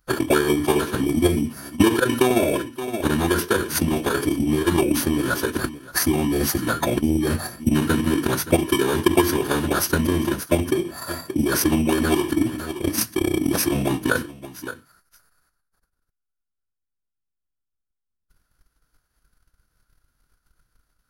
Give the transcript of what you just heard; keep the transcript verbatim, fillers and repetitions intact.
para que puedan todos salir bien. No tanto para no gastar, sino para que el dinero lo usen en las atracciones, en la comida, y no tanto en el transporte. De verdad te puedes ahorrar bastante en el transporte y hacer un buen Eurotrip, este, y hacer un buen plan, un buen plan.